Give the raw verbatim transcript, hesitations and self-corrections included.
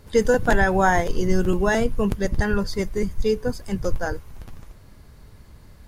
Los distritos de Paraguay y de Uruguay completan los siete distritos en total.